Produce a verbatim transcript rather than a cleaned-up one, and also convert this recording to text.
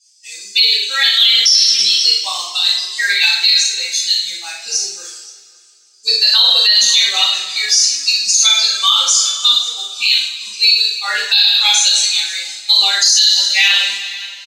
May the current I N T uniquely qualified to carry out the excavation at nearby Pizzlebrook. With the help of engineer Robin Piercy, we constructed a modest but comfortable camp, complete with artifact processing area, a large central galley,